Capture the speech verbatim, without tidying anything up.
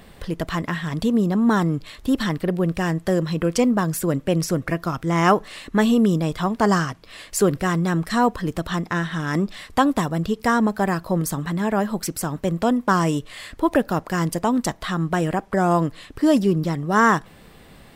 ผลิตภัณฑ์อาหารที่มีน้ำมันที่ผ่านกระบวนการเติมไฮโดรเจนบางส่วนเป็นส่วนประกอบแล้วไม่ให้มีในท้องตลาดส่วนการนำเข้าผลิตภัณฑ์อาหารตั้งแต่วันที่เก้ามกราคมสองพันห้าร้อยหกสิบสองเป็นต้นไปผู้ประกอบการจะต้องจัดทำใบรับรองเพื่อยืนยันว่า